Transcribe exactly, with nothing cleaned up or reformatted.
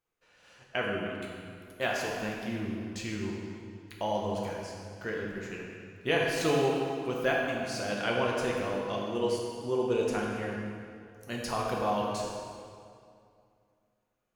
every week. Yeah, so thank you to all those guys. Greatly appreciate it. Yeah, so with that being said, I want to take a, a little little bit of time here and talk about